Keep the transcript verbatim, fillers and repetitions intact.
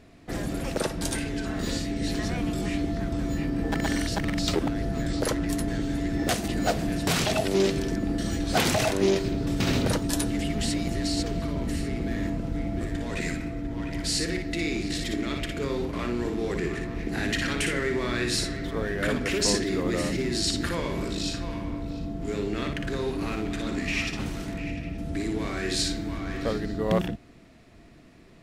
If you see this so-called free man, report him. Civic deeds do not go unrewarded, and contrariwise, complicity with his cause will not go unpunished. Be wise. Probably gonna go off.